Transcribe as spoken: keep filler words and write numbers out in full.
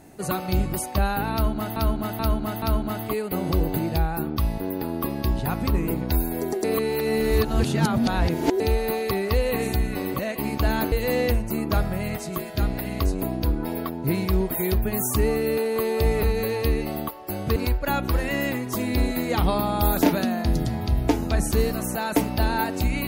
Meus amigos, calma, calma, calma, calma, que eu não vou virar. Já virei, e não já vai. É que dá perdidamente, e o que eu pensei, ir pra frente, a rocha, velho, vai ser nossa cidade.